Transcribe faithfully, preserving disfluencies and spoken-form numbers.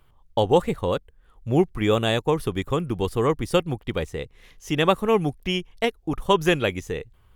অৱশেষত মোৰ প্ৰিয় নায়কৰ ছবিখন দুবছৰৰ পিছত মুক্তি পাইছে। চিনেমাখনৰ মুক্তি এক উৎসৱ যেন লাগিছে।